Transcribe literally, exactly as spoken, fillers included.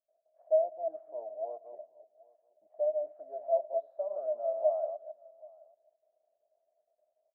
Thank you for working. Thank you for your help with Summer in our lives.